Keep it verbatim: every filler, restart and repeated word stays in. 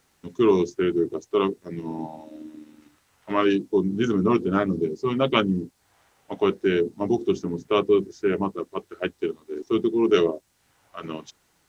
苦労しているというか、ストラあのあまりこうリズムに乗れてないので、そういう中に、まあ、こうやって、まあ、僕としてもスタートしてまたパッて入っているので、そういうところではあの